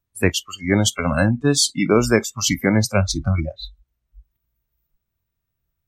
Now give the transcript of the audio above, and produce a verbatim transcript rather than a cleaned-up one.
de exposiciones permanentes y dos de exposiciones transitorias.